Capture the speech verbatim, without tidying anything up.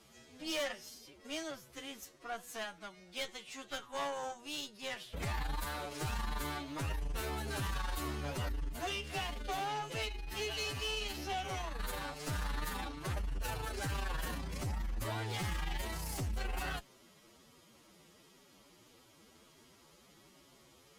Версии минус тридцать процентов. Где-то что такого увидишь. Вы готовы к телевизору?